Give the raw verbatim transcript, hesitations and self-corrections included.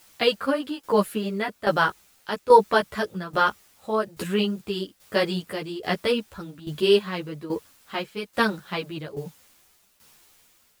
ꯑꯩꯈꯣꯏꯒꯤ ꯀꯣꯐꯤ ꯅꯠꯇꯕ ꯑꯇꯣꯞꯄ ꯊꯛꯅꯕ ꯍꯣꯠ ꯗ꯭ꯔꯤꯡꯛꯇꯤ ꯀꯔꯤ ꯀꯔꯤ ꯑꯇꯩ ꯐꯪꯕꯤꯒꯦ ꯍꯥꯏꯕꯗꯨ ꯍꯥꯏꯐꯦꯠꯇꯪ ꯍꯥꯏꯕꯤꯔꯛꯎ꯫